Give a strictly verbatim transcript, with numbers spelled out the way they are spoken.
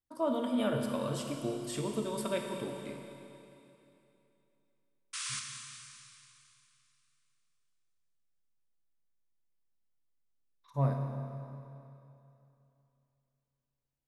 阪はどの辺にあるんですか？私結構仕事で大阪行くこと多くて。はい。